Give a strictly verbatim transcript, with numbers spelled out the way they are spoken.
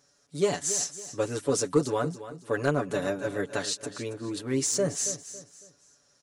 Yes, but it was a good one, for none of them have ever touched the Green Gooseberry since.